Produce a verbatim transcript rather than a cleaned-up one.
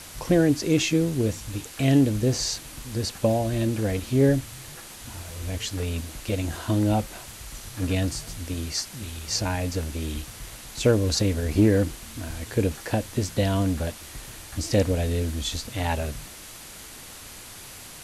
clearance issue with the end of this this ball end right here. Uh, it's actually getting hung up against the, the sides of the servo saver here. Uh, I could have cut this down, but instead what I did was just add a